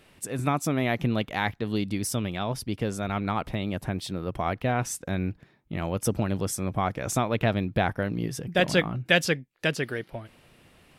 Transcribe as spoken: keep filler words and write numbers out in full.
it's, it's not something I can like actively do something else, because then I'm not paying attention to the podcast, and you know, what's the point of listening to the podcast? It's not like having background music. That's going a on. that's a that's a great point.